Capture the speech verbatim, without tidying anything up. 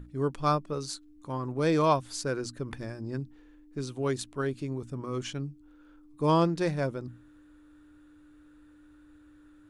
"Your papa's gone way off," said his companion, his voice breaking with emotion. "Gone to heaven."